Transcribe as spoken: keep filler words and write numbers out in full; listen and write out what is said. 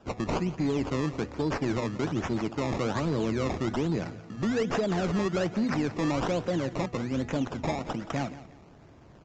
The C P A firms that closely hold businesses across Ohio and West Virginia. B H M has made life easier for myself and our company when it comes to tax and accounting.